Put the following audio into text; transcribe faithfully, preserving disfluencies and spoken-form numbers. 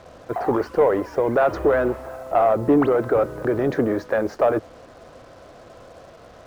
to the story. So that's when uh, Beanbird got, got introduced and started